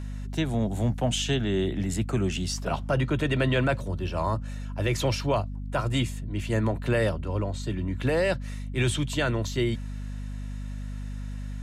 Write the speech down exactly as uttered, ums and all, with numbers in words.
vont, vont pencher les, les écologistes? Alors pas du côté d'Emmanuel Macron déjà, hein. Avec son choix tardif mais finalement clair de relancer le nucléaire et le soutien annoncé